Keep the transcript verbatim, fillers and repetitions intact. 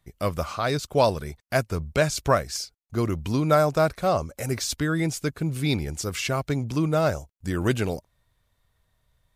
of the highest quality at the best price. Go to Blue Nile dot com and experience the convenience of shopping Blue Nile, the original